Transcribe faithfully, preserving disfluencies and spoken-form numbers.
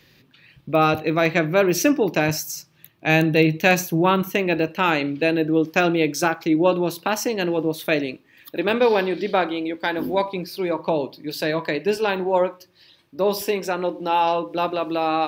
But if I have very simple tests and they test one thing at a time, then it will tell me exactly what was passing and what was failing. Remember, when you're debugging, you're kind of walking through your code. You say, okay, this line worked, those things are not null, blah, blah, blah.